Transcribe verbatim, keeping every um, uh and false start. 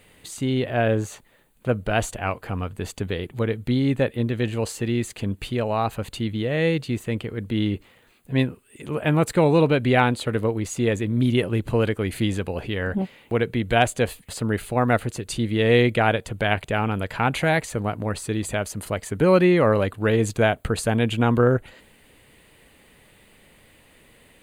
see as the best outcome of this debate? Would it be that individual cities can peel off of T V A? Do you think it would be, I mean, and let's go a little bit beyond sort of what we see as immediately politically feasible here. Mm-hmm. Would it be best if some reform efforts at T V A got it to back down on the contracts and let more cities have some flexibility, or like raised that percentage number?